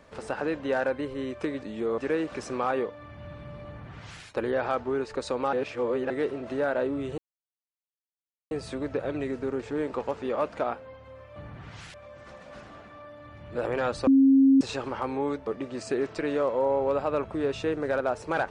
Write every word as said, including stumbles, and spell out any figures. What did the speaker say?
fasaxday diyaaradihii tagi iyo jiray Kismaayo taliyaha booliska Soomaaliya oo ilaga in diyaar ay u yihiin sugidda amniga doorashooyinka qof iyo codka ah madaxweynaha Sheekh Maxamuud oo dhigiisa Eritrea oo wada hadal ku yeeshay magaalada Asmara